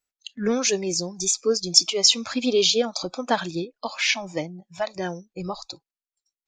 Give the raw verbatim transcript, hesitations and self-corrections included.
Longes-Maisons dispose d'une situation privilégiée entre Pontarlier, Orchamps-Veynes, Val-d'Aon et Morteau.